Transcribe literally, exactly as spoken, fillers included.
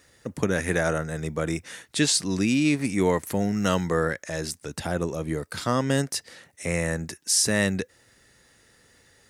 put a hit out on anybody. Just leave your phone number as the title of your comment and send